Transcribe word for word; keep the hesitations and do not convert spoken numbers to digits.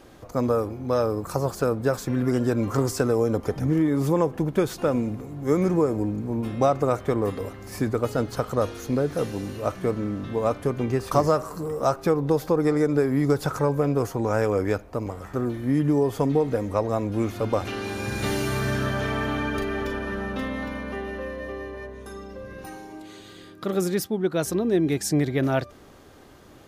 Атканда казакча жакшы билбеген жерим кыргызча эле ойноп кетем. Бир звонокту күтөсүз, өмүр бою бул бул бардык актерлордо бар. Сизди качан чакырат, ушундай да бул актердин бул актердин кесиби. Казак актер достор келгенде үйгө чакыра албайм да ошол аябай уят да мага. Үйлүү болсом болду, эми калган буюрса бар. Кыргыз Республикасынын эмгек сиңирген арт